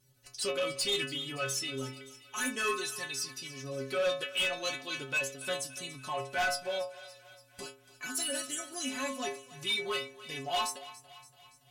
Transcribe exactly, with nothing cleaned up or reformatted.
took O T to beat U S C. Like, I know this Tennessee team is really good. They're analytically the best defensive team in college basketball. But outside of that, they don't really have, like, the win. They lost